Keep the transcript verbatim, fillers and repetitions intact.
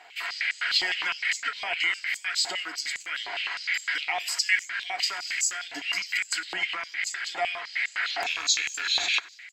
Yeah, now, my game started to play. The outstanding box out inside, the defensive rebound, tipped it out.